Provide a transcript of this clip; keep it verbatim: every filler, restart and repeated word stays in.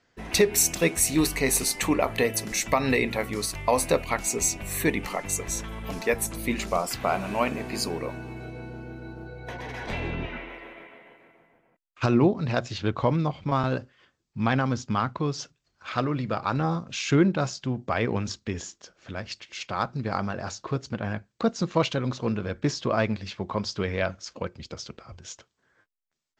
Tipps, Tricks, Use Cases, Tool Updates und spannende Interviews aus der Praxis für die Praxis. Und jetzt viel Spaß bei einer neuen Episode. Hallo und herzlich willkommen nochmal. Mein Name ist Markus. Hallo liebe Anna, schön, dass du bei uns bist. Vielleicht starten wir einmal erst kurz mit einer kurzen Vorstellungsrunde. Wer bist du eigentlich? Wo kommst du her? Es freut mich, dass du da bist.